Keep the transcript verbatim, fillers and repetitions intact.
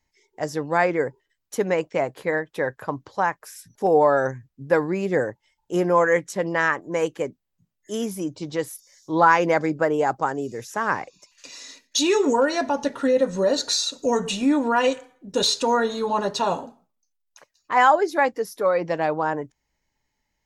as a writer to make that character complex for the reader in order to not make it easy to just line everybody up on either side. Do you worry about the creative risks, or do you write the story you want to tell? I always write the story that I want to